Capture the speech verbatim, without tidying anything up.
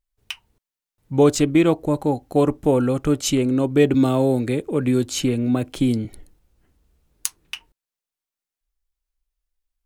Boche biro kwako kor polo to chieng' nobed maonge odiechieng' ma kiny.